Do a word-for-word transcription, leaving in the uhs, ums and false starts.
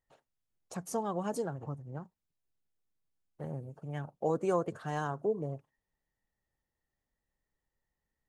작성하고 하진 않거든요. 네, 그냥 어디 어디 가야 하고, 뭐,